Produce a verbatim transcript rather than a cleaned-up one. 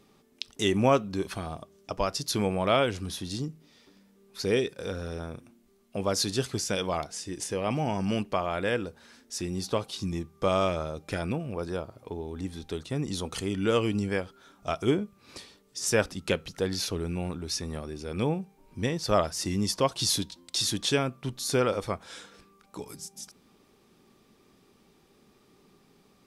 Et moi, de, à partir de ce moment-là, je me suis dit, vous savez, euh, on va se dire que c'est, voilà, c'est, c'est vraiment un monde parallèle. C'est une histoire qui n'est pas canon, on va dire, au livre de Tolkien. Ils ont créé leur univers à eux. Certes, ils capitalisent sur le nom Le Seigneur des Anneaux, mais voilà, c'est une histoire qui se, qui se tient toute seule. Enfin,